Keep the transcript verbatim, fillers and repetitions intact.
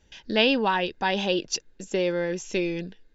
Lay white by H zero soon.